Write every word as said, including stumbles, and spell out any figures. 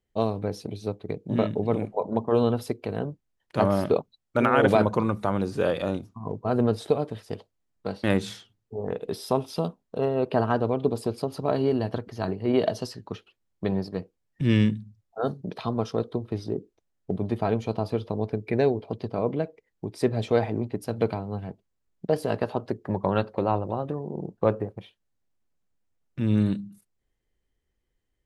اه بس بالظبط كده بقى اوفر. امم. مكرونه نفس الكلام. تمام. هتسلقها. ده انا عارف وبعد المكرونه بتعمل ازاي، اي. آه، وبعد ما تسلقها تغسلها بس. ماشي. آه، الصلصه آه، كالعاده برضو، بس الصلصه بقى هي اللي هتركز عليها، هي اساس الكشري بالنسبه لي. امم. تمام. بتحمر شويه توم في الزيت، وبتضيف عليهم شويه عصير طماطم كده، وتحط توابلك وتسيبها شويه حلوين تتسبك على نار هاديه. بس بعد كده تحط المكونات كلها على بعض وتودي يا باشا. امم.